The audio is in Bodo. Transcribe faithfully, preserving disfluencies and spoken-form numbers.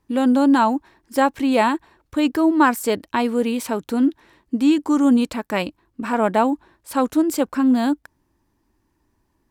लन्दनआव, जाफरीआ फैगौ मार्चेंट आइवरी सावथुन 'दि गुरु'नि थाखाय भारतआव सावथुन सेबखांनो।